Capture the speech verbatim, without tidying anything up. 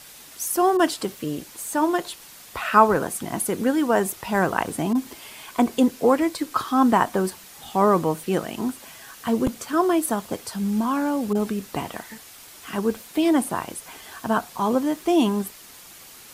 So much defeat, so much powerlessness. It really was paralyzing. And in order to combat those horrible feelings, I would tell myself that tomorrow will be better. I would fantasize about all of the things